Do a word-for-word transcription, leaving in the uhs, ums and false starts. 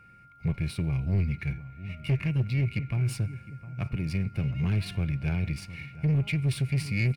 Uma pessoa única, que a cada dia que passa apresenta mais qualidades e motivos suficientes